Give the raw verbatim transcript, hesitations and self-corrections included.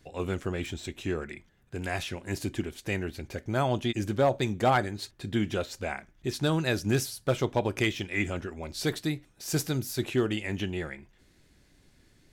of Information Security. The National Institute of Standards and Technology is developing guidance to do just that. It's known as NIST Special Publication eight hundred dash one sixty, Systems Security Engineering.